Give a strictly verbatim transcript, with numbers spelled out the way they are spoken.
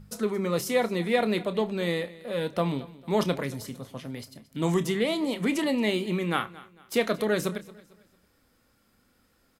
Вы милосердный, верный и подобные э, тому. Можно произносить в схожем месте. Но выделенные, выделенные имена, те, которые запрещены,